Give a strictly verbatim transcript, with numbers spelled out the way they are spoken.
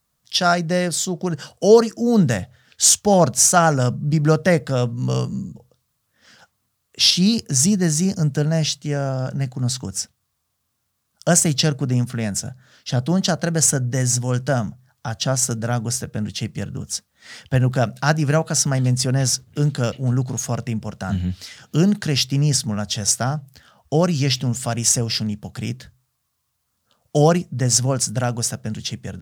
ceai de sucuri, oriunde, sport, sală, bibliotecă și zi de zi întâlnești necunoscuți. Ăsta e cercul de influență și atunci trebuie să dezvoltăm această dragoste pentru cei pierduți. Pentru că, Adi, vreau ca să mai menționez încă un lucru foarte important. Uh-huh. În creștinismul acesta, ori ești un fariseu și un ipocrit, ori dezvolți dragostea pentru cei pierduți.